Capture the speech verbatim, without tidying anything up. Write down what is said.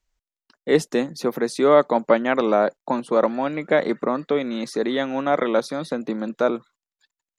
Este se ofreció a acompañarla con su armónica y pronto iniciarían una relación sentimental.